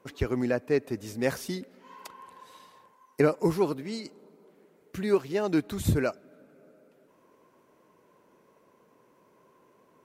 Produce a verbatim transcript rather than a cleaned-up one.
qui remuent la tête et disent merci. Et bien aujourd'hui, plus rien de tout cela.